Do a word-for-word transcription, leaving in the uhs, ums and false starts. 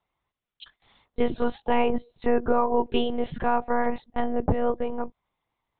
This was thanks to Google being discovered and the building of